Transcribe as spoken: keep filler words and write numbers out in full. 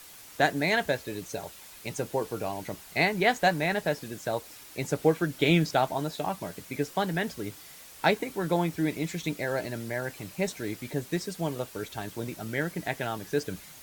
that manifested itself in support for Donald Trump. And yes, that manifested itself in support for GameStop on the stock market. Because fundamentally, I think we're going through an interesting era in American history, because this is one of the first times when the American economic system